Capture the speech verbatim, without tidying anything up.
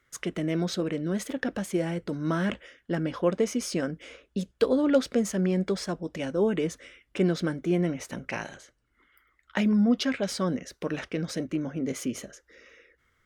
que tenemos sobre nuestra capacidad de tomar la mejor decisión y todos los pensamientos saboteadores que nos mantienen estancadas. Hay muchas razones por las que nos sentimos indecisas.